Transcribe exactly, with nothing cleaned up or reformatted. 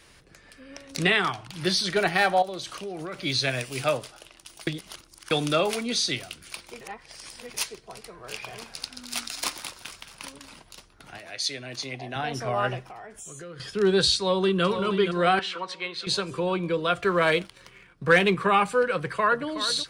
Now, this is going to have all those cool rookies in it, we hope. You'll know when you see them. sixty-point conversion. I, I see a nineteen eighty-nine card. A lot of cards. We'll go through this slowly. No, slowly, no big no rush. Once again, you see something cool, you can go left or right. Brandon Crawford of the Cardinals.